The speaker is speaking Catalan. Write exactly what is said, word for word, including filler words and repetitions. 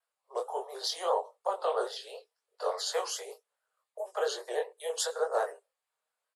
La comissió pot elegir, del seu si, un president i un secretari.